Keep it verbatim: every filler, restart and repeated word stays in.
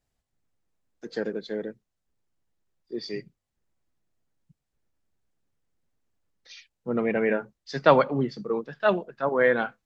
Está chévere, está chévere. Sí, sí. Bueno, mira, mira. Esa está buena. Uy, esa pregunta está, bu- está buena.